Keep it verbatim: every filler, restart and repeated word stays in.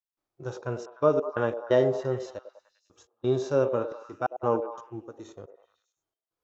Descansava durant aquell any sencer, abstenint-se de participar en algunes competicions.